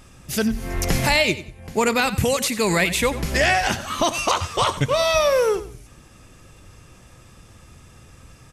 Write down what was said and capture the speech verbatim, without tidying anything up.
Hey, what about Portugal, Rachel? Yeah.